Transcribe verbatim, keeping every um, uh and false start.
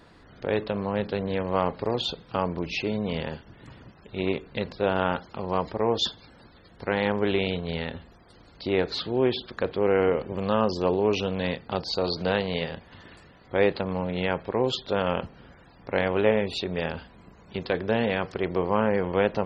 Поэтому это не вопрос обучения, и это вопрос проявления тех свойств, которые в нас заложены от создания. Поэтому я просто проявляю себя, и тогда я пребываю в этом